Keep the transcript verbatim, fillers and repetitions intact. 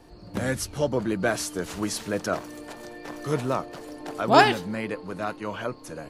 It's probably best if we split up. Good luck. I what? wouldn't have made it without your help today.